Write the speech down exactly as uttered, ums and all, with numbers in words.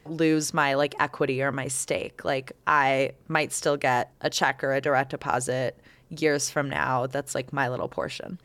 lose my like equity or my stake. Like I might still get a check or a direct deposit years from now. That's like my little portion.